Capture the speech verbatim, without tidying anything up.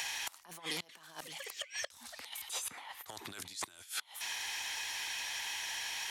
Avant l'irréparable. trente-neuf dix-neuf. trente-neuf dix-neuf.